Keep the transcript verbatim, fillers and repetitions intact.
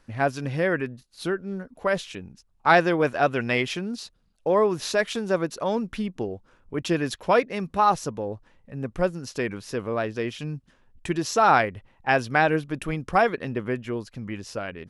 has inherited certain questions, either with other nations or with sections of its own people, which it is quite impossible, in the present state of civilization, to decide, as matters between private individuals can be decided.